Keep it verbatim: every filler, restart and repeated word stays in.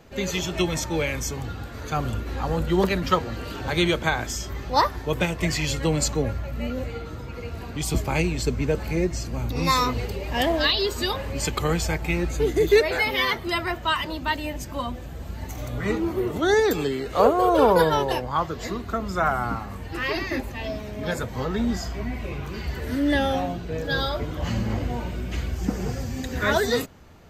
Things you should do in school, Ansel. Tell me. I won't. You won't get in trouble. I gave you a pass. What? What bad things you should do in school? You used to fight? You used to beat up kids? Wow, no. I, don't I used to. You used to curse at kids? Raise your hand if you ever fought anybody in school. Really? Really? Oh, how the truth comes out. You guys are bullies? No. No. I was just...